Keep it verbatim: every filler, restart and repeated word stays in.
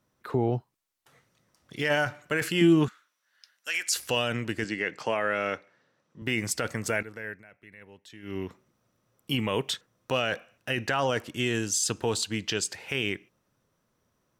cool. Yeah, but if you like, it's fun because you get Clara being stuck inside of there, not being able to emote. But a Dalek is supposed to be just hate.